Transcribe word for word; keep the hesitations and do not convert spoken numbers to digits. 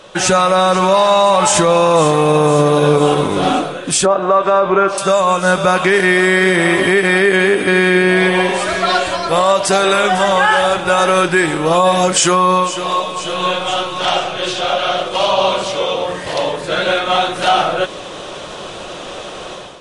شرروار شد انشالله قبرستان بقیع قاتل مادر در و دیوار شد